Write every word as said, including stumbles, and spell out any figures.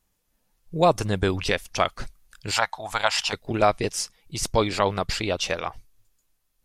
Ładny był dziewczak — rzekł wreszcie kulawiec i spojrzał na przyjaciela.